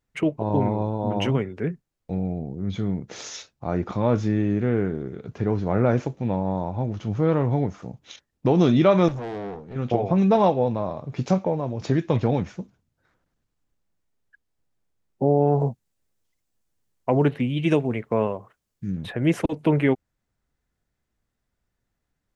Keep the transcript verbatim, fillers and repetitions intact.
조금 어, 문제가 있는데? 어, 요즘, 아, 이 강아지를 데려오지 말라 했었구나 하고 좀 후회를 하고 있어. 너는 일하면서 이런 좀 어, 황당하거나 귀찮거나 뭐 재밌던 경험 있어? 어, 아무래도 일이다 보니까 음. 재밌었던 기억,